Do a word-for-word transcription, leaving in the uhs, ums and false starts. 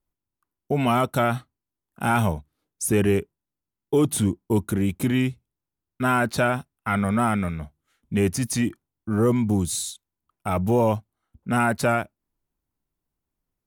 ụmụaka ahụ sere otu okirikiri na-acha anụnụ anụnụ n'etiti rhombus abụọ na-acha